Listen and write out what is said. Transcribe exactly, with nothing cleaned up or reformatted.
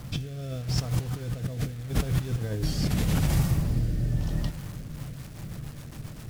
Já sacou que eu ia atacar o trem e tá aqui atrás.